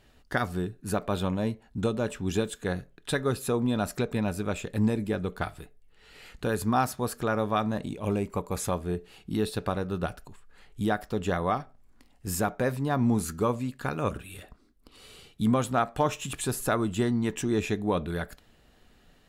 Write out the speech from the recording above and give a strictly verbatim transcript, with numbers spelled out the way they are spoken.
kawy zaparzonej dodać łyżeczkę czegoś, co u mnie na sklepie nazywa się energia do kawy. To jest masło sklarowane i olej kokosowy i jeszcze parę dodatków. Jak to działa? Zapewnia mózgowi kalorie. I można pościć przez cały dzień, nie czuje się głodu. Jak